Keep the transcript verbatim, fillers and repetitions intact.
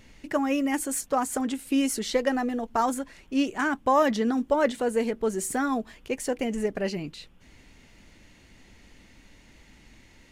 ficam aí nessa situação difícil, chega na menopausa e, ah, pode, não pode fazer reposição? O que, que o senhor tem a dizer para a gente?